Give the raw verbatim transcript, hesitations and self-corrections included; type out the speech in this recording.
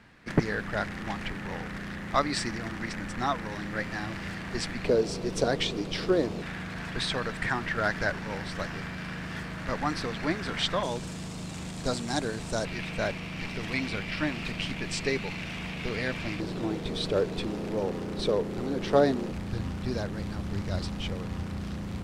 the aircraft want to roll. Obviously the only reason it's not rolling right now is because it's actually trimmed to sort of counteract that roll slightly. But once those wings are stalled, it doesn't matter if that if that if the wings are trimmed to keep it stable. The airplane is going to start to roll. So I'm going to try and do that right now for you guys and show it.